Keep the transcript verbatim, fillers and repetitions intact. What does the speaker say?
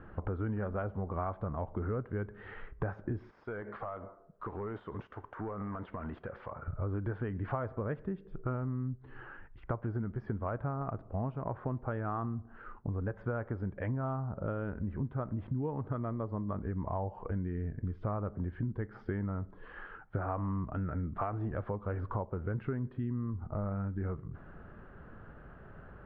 persönlicher Seismograph dann auch gehört wird. Das ist äh, qua Größe und Strukturen manchmal nicht der Fall. Also deswegen, die Frage ist berechtigt. Ähm, ich glaube, wir sind ein bisschen weiter als Branche auch vor ein paar Jahren. Unsere Netzwerke sind enger, äh, nicht, unter, nicht nur untereinander, sondern eben auch in die, in die Startup, in die Fintech-Szene. Wir haben ein, ein wahnsinnig erfolgreiches Corporate Venturing-Team, äh, die